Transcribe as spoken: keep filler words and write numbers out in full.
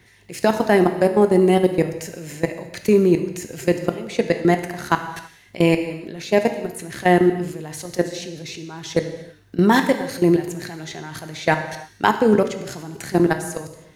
לפתוח אותה עם הרבה מאוד אנרגיות ואופטימיות ודברים שבאמת ככה, לשבת עם עצמכם ולעשות איזושהי רשימה של מה אתם מאחלים לעצמכם לשנה החדשה, מה הפעולות שבכוונתכם לעשות,